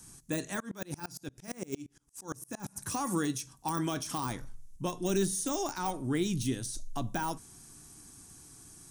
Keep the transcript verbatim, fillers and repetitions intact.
that everybody has to pay for theft coverage are much higher. But what is so outrageous about